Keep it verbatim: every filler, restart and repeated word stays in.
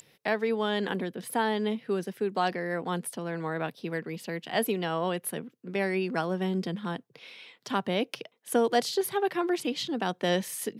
Everyone under the sun who is a food blogger wants to learn more about keyword research. As you know, it's a very relevant and hot topic. So let's just have a conversation about this.